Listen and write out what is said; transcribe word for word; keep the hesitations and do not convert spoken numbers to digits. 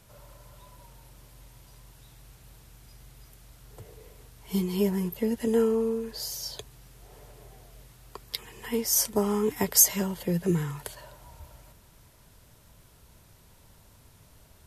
Inhaling through the nose. A nice long exhale through the mouth.